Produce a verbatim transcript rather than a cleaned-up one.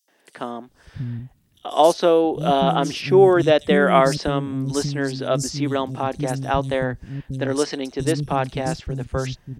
com. Mm. Also, uh, I'm sure that there are some listeners of the C-Realm podcast out there that are listening to this podcast for the first